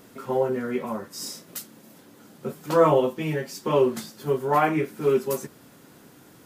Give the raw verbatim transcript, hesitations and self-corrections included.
culinary arts. The thrill of being exposed to a variety of foods was